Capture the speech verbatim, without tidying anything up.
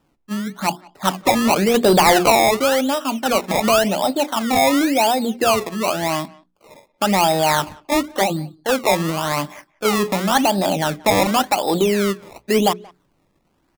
Học học trong nội như từ đầu cô chứ nó không có được bỏ bê nữa, chứ không nói lý do đi chơi cũng vậy à. Con này à, cuối cùng cuối cùng là tôi còn nói bên này là cô nó tự đi đi làm